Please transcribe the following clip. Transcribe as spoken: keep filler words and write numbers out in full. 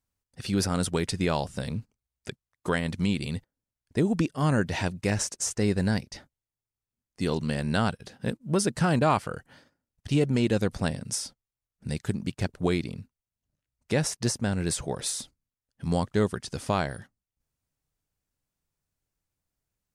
If he was on his way to the Althing, the grand meeting, they would be honored to have guests stay the night. The old man nodded. It was a kind offer, but he had made other plans, and they couldn't be kept waiting. Guest dismounted his horse and walked over to the fire.